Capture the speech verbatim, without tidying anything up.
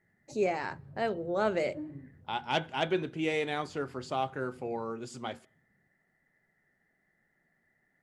Yeah, I love it. I, I've, I've been the P A announcer for soccer for, this is my